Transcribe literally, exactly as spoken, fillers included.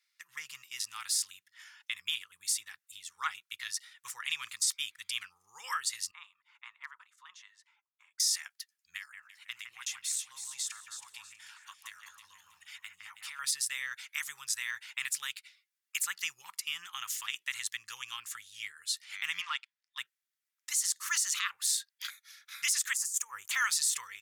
that Reagan is not asleep, and immediately we see that he's right, because before anyone can speak, the demon roars his name, and everybody flinches, except Merrick, and they watch him slowly start walking up there alone, and now Karis is there, everyone's there, and it's like, it's like they walked in on a fight that has been going on for years, and I mean, like, like, this is Chris's house. This is Chris's story, Karis' story.